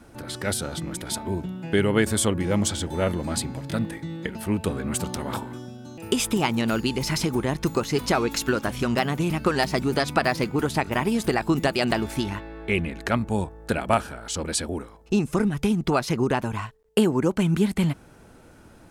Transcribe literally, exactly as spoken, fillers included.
nuestras casas, nuestra salud. Pero a veces olvidamos asegurar lo más importante, el fruto de nuestro trabajo. Este año no olvides asegurar tu cosecha o explotación ganadera con las ayudas para seguros agrarios de la Junta de Andalucía. En el campo, trabaja sobre seguro. Infórmate en tu aseguradora. Europa invierte en la...